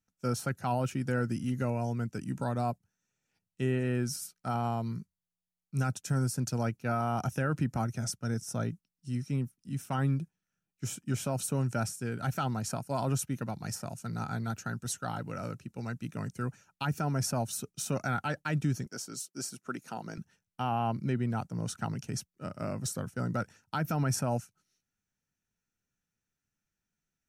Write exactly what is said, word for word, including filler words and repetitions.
the psychology there, the ego element that you brought up is, um, not to turn this into like uh, a therapy podcast, but it's like you can, you find your, yourself so invested. I found myself, well, I'll just speak about myself and not, I'm not trying to prescribe what other people might be going through. I found myself so, so and I, I do think this is, this is pretty common. Um, maybe not the most common case uh, of a starter feeling, but I found myself